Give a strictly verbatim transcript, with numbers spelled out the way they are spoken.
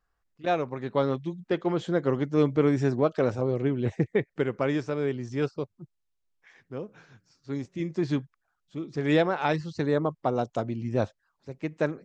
Claro, porque cuando tú te comes una croqueta de un perro dices, guácala, sabe horrible, pero para ellos sabe delicioso, ¿no? Su instinto y su, su- se le llama, a eso se le llama palatabilidad. O sea, qué tan,